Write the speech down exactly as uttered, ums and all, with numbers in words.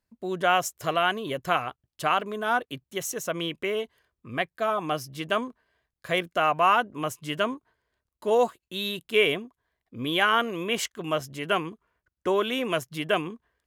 पूजास्थलानि यथा चार्मिनार् इत्यस्य समीपे Mecca मस्जिदम्, Khairatabad मस्जिदम्, कोह् E came, Mian Mishk मस्जिदम्, टोली मस्जिदम्,